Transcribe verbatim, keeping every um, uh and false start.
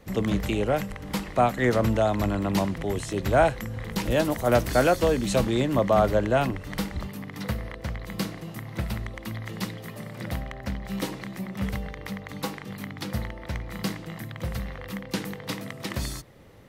tumitira. Pakiramdaman na naman po sila. Ayan o, kalat-kalat o, ibig sabihin mabagal lang.